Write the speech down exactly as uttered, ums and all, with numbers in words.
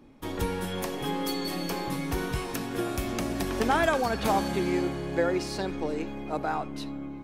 Tonight I want to talk to you very simply about